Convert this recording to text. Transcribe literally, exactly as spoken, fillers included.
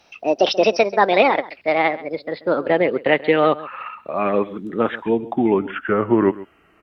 těch čtyřicet dva miliard, které ministerstvo obrany utratilo na sklonku loňského roku